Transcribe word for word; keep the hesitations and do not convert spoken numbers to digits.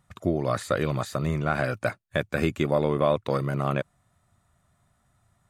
kuulaessa ilmassa niin läheltä, että hiki valui valtoimenaan ja